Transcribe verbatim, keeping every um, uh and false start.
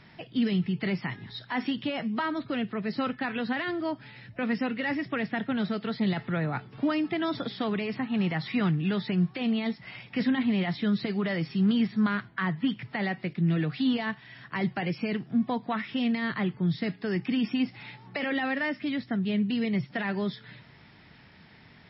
y veintitrés años. Así que vamos con el profesor Carlos Arango. Profesor, gracias por estar con nosotros en la prueba. Cuéntenos sobre esa generación, los centennials, que es una generación segura de sí misma, adicta a la tecnología, al parecer un poco ajena al concepto de crisis, pero la verdad es que ellos también viven estragos